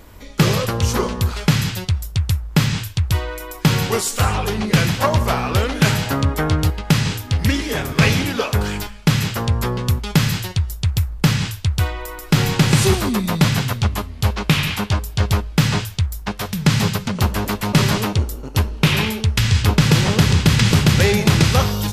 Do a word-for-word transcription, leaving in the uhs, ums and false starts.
We're styling and profiling, me and Lady Luck. Zoom.